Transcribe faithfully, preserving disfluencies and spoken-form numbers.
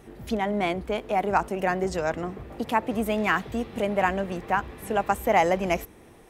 Finalmente è arrivato il grande giorno. I capi disegnati prenderanno vita sulla passerella di Next.